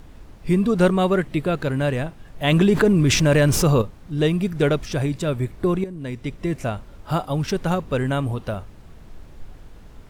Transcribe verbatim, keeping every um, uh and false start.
हिंदू धर्मावर टीका करणाऱ्या अँग्लिकन मिशनऱ्यांसह लैंगिक दडपशाहीच्या व्हिक्टोरियन नैतिकतेचा हा अंशतः परिणाम होता.